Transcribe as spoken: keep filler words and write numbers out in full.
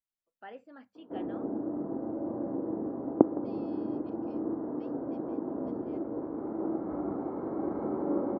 Parece más chica, ¿no? Sí, es que veinte metros tendrían.